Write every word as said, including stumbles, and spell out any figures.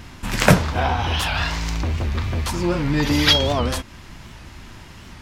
Ah, this is what medieval on it.